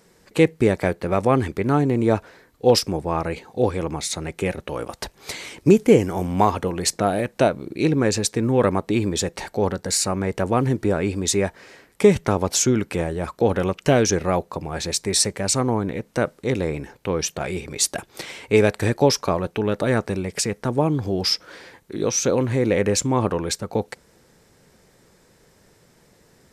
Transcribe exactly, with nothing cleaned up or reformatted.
Keppiä käyttävä vanhempi nainen ja Osmovaari ohjelmassa ne kertoivat. Miten on mahdollista, että ilmeisesti nuoremmat ihmiset kohdatessaan meitä vanhempia ihmisiä kehtaavat sylkeä ja kohdella täysin raukkamaisesti sekä sanoin että elein toista ihmistä? Eivätkö he koskaan ole tulleet ajatelleeksi, että vanhuus, jos se on heille edes mahdollista kokea,